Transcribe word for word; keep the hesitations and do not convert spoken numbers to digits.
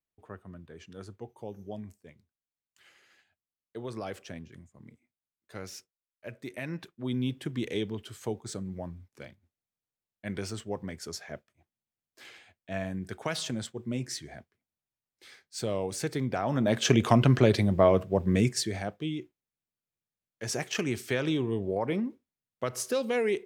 recommendation. There's a book called One Thing. It was life-changing for me because at the end, we need to be able to focus on one thing. And this is what makes us happy. And the question is, what makes you happy? So sitting down and actually contemplating about what makes you happy is actually fairly rewarding, but still very